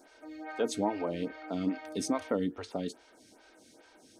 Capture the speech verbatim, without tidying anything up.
That's one way. Um, it's not very precise.